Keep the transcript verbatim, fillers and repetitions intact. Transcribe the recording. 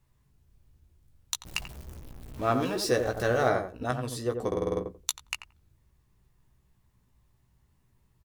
Maame no hyɛ atare a n'ahosuo yɛ kɔkɔɔ.